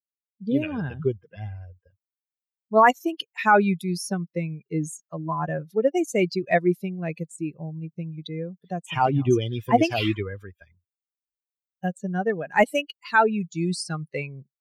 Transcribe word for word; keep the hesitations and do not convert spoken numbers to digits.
Yeah. You know, the good, the bad. Well, I think how you do something is a lot of, what do they say? Do everything like it's the only thing you do? But that's how you else. do anything I is think, how you do everything. That's another one. I think how you do something